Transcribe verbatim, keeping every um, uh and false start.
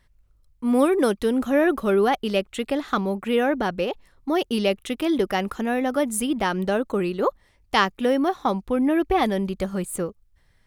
মোৰ নতুন ঘৰৰ ঘৰুৱা ইলেক্ট্ৰিকেল সামগ্ৰীৰৰ বাবে মই ইলেক্ট্ৰিকেল দোকানখনৰ লগত যি দাম দৰ কৰিলো তাক লৈ মই সম্পূৰ্ণৰূপে আনন্দিত হৈছোঁ।